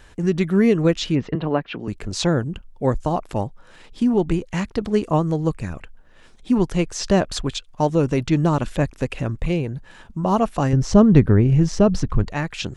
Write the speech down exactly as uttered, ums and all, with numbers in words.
In the degree in which he is intellectually concerned or thoughtful, he will be actively on the lookout. He will take steps which, although they do not affect the campaign, modify in some degree his subsequent action.